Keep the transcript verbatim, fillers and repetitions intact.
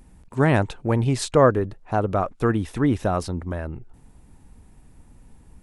Grant, when he started, had about thirty-three thousand men.